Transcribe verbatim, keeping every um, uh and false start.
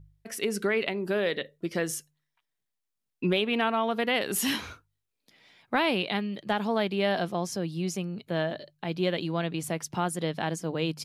is great and good, because maybe not all of it is. Right. And that whole idea of also using the idea that you want to be sex positive as a way